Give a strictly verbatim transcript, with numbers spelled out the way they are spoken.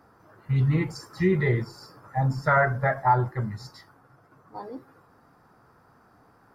He needs three days, answered the alchemist.